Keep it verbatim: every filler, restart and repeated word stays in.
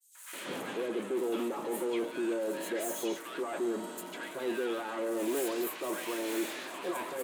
like a big old knuckle going through the, the actual strut, and you're trying to get it out and lowering the subframe and all kinds